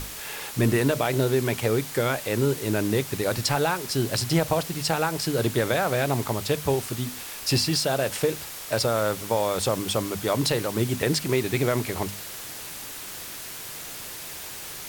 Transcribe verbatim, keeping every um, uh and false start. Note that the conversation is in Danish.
Men det ændrer bare ikke noget ved, at man kan jo ikke gøre andet end at nægte det. Og det tager lang tid. Altså de her poster, de tager lang tid, og det bliver værre og værre, når man kommer tæt på, fordi til sidst så er der et felt, altså, hvor, som, som bliver omtalt, om ikke i danske medier. Det kan være, man kan